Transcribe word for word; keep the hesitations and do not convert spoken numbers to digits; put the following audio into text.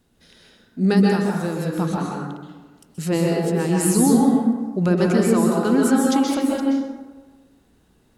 מתח ופחד. והאיזון הוא באמת לזהות, וגם לזהות שלפעמים